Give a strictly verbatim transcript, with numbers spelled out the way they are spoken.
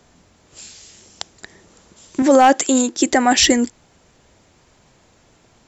влад и никита машинки